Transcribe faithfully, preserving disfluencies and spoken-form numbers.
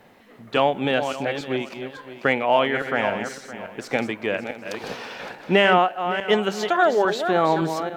Don't miss next week. Bring all your friends. It's going to be good. Now, in the Star Wars films,